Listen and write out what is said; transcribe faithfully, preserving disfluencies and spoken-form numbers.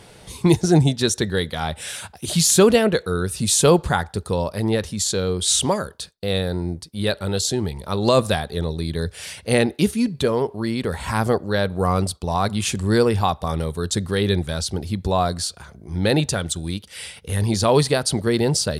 Isn't he just a great guy? He's so down to earth. He's so practical, and yet he's so smart and yet unassuming. I love that in a leader. And if you don't read or haven't read Ron's blog, you should really hop on over. It's a great investment. He blogs many times a week, and he's always got some great insights.